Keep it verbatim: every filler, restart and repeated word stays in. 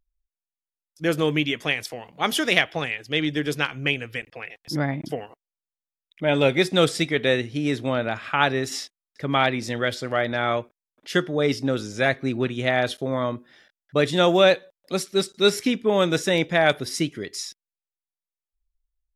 there's no immediate plans for him. I'm sure they have plans. Maybe they're just not main event plans right. for him. Man, look, it's no secret that he is one of the hottest commodities in wrestling right now. Triple H knows exactly what he has for him. But you know what? Let's let's let's keep on the same path of secrets.